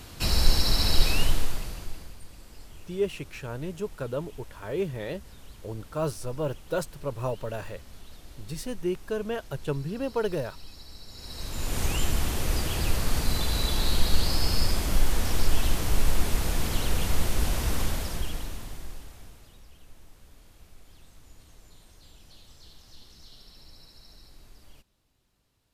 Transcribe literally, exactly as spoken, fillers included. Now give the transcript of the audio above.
वित्तीय शिक्षा ने जो कदम उठाए हैं, उनका ज़बरदस्त प्रभाव पड़ा है, जिसे देखकर मैं अचंभे में पड़ गया।